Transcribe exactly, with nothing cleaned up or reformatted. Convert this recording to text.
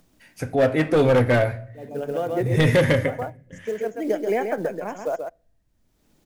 Sekuat itu mereka. Gak keluar, jadi apa? Skill setnya nggak kelihatan, nggak kerasa.